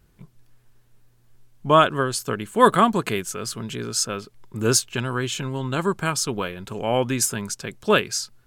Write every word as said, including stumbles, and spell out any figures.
But verse thirty-four complicates this when Jesus says, "This generation will never pass away until all these things take place."